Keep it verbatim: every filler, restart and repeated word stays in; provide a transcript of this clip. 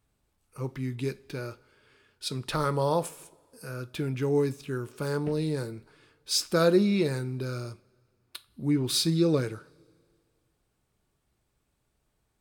Hope you get uh, some time off uh, to enjoy with your family and study, and uh, we will see you later.